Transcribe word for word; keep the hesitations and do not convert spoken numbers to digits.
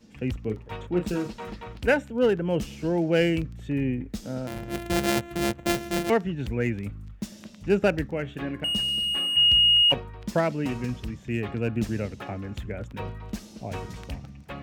Facebook, or Twitter. That's really the most sure way to, uh, or if you're just lazy, just type your question in the comments. I'll probably eventually see it because I do read all the comments. You guys know how I can respond.